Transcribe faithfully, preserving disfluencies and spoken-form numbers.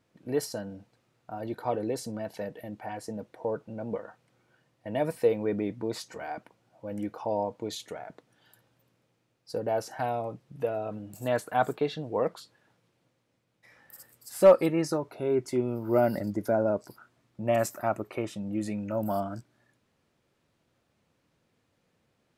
listen, uh, you call the listen method and pass in the port number, and everything will be bootstrap when you call bootstrap. So that's how the um, Nest application works. So it is okay to run and develop Nest application using Gnomon.